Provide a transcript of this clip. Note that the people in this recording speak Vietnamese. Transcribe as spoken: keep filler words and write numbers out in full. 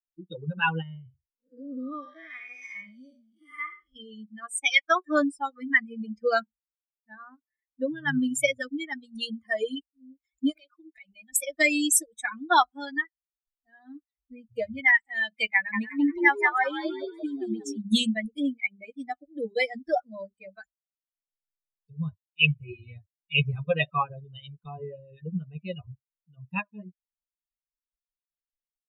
vũ trụ nó bao la. Thì nó sẽ tốt hơn so với màn hình bình thường. Đó, đúng là mình sẽ giống như là mình nhìn thấy những cái khung cảnh đấy nó sẽ gây sự choáng ngợp hơn á. Đó, thì kiểu như là à, kể cả là mình không theo dõi, khi mà mình chỉ nhìn vào những cái hình ảnh đấy thì nó cũng đủ gây ấn tượng rồi, kiểu vậy. Đúng rồi, em thì em thì không có ra coi đâu, nhưng mà em coi đúng là mấy cái đoạn đoạn cắt ấy,